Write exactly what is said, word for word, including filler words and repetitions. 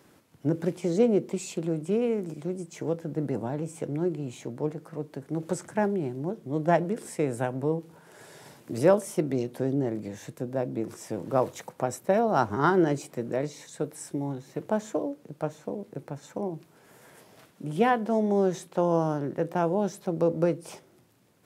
На протяжении тысячи людей люди чего-то добивались, и многие еще более крутых. Ну, поскромнее, ну, добился и забыл. Взял себе эту энергию, что ты добился, галочку поставил, ага, значит, и дальше что-то сможешь. И пошел, и пошел, и пошел. Я думаю, что для того, чтобы быть